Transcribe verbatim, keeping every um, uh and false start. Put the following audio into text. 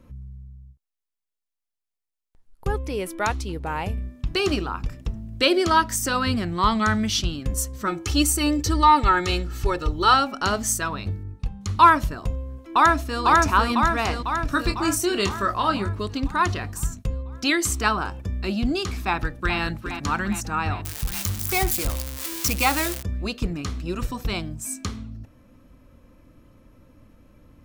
Quilty is brought to you by Babylock. Babylock sewing and long arm machines, from piecing to long arming for the love of sewing. Aurifil. Aurifil Italian Aurifil, thread, Aurifil, perfectly Aurifil, suited Aurifil, for all your quilting projects. Dear Stella, a unique fabric brand with modern style. Fairfield. Together, we can make beautiful things.